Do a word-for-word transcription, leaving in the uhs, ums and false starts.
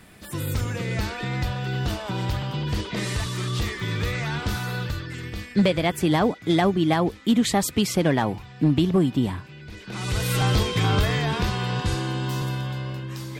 Bederatzi lau, lau bilau, hiru zazpi zero lau, Bilbo iria.